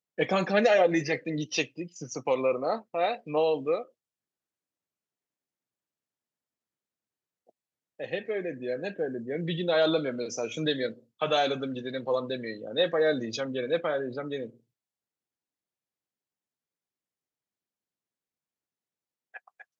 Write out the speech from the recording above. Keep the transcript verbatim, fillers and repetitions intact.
E, kanka hani ayarlayacaktın gidecektik su sporlarına? Ha? Ne oldu? E, hep öyle diyorsun, hep öyle diyorsun. Bir gün ayarlamıyorum mesela. Şunu demiyorsun. Hadi ayarladım gidelim falan demiyorsun yani. Hep ayarlayacağım gelin, hep ayarlayacağım gelin.